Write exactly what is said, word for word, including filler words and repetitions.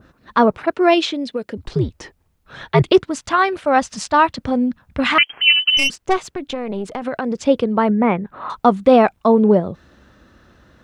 our preparations were complete, and it was time for us to start upon perhaps the most desperate journeys ever undertaken by men of their own will.